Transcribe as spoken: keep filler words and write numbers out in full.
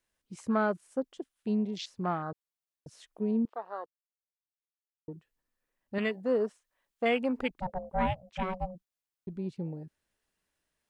He smiled such a fiendish smile that screamed for help. And at this, Fagin picked up a great jagged to beat him with.